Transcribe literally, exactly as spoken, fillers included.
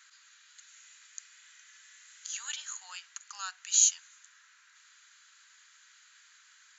Юрий Хой. Кладбище.